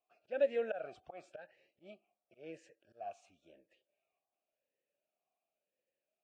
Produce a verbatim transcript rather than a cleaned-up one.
Ya me dieron la respuesta y es la siguiente.